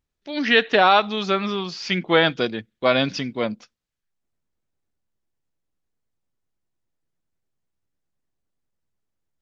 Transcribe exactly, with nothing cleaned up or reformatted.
Um G T A dos anos cinquenta ali, quarenta, cinquenta.